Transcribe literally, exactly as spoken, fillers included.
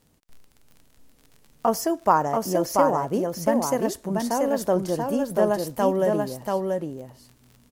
El seu pare el seu i el seu avi van ser responsables dels jardins de les teuleries.